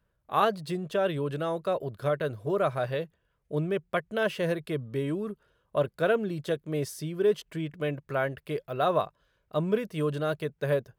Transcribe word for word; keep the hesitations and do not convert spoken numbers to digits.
आज जिन चार योजनाओं का उद्घाटन हो रहा है, उनमें पटना शहर के बेऊर और करमलीचक में सीवरेज ट्रीटमेंट प्लांट के अलावा अमृत योजना के तहत